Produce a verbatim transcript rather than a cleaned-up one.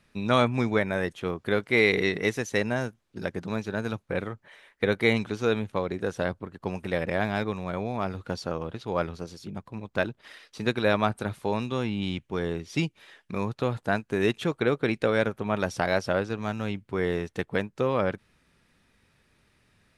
No, es muy buena, de hecho. Creo que esa escena, la que tú mencionas de los perros, creo que es incluso de mis favoritas, ¿sabes? Porque como que le agregan algo nuevo a los cazadores o a los asesinos como tal. Siento que le da más trasfondo y pues sí, me gustó bastante. De hecho, creo que ahorita voy a retomar la saga, ¿sabes, hermano? Y pues te cuento, a ver